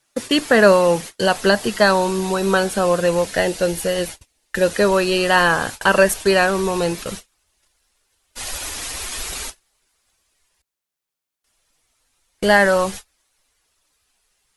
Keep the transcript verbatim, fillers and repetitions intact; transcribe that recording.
Sí, pero la plática un muy mal sabor de boca, entonces creo que voy a ir a, a respirar un momento. Claro,